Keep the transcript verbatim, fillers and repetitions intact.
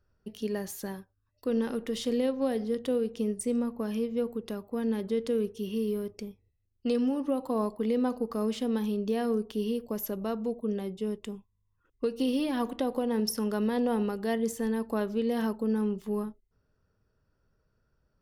kila saa. Kuna utoshelevu wa joto wiki nzima, kwa hivyo kutakuwa na joto wiki hii yote. Ni murwa kwa wakulima kukausha mahindi yao wiki hii kwa sababu kuna joto. Wiki hii hakutakuwa na msongamano wa magari sana kwa vile hakuna mvua.